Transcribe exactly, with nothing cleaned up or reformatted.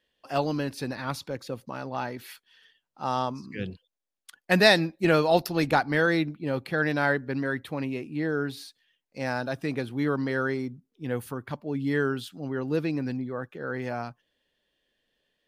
elements and aspects of my life. Um, That's good. And then, you know, ultimately got married. You know, Karen and I have been married twenty-eight years. And I think as we were married, you know, for a couple of years when we were living in the New York area,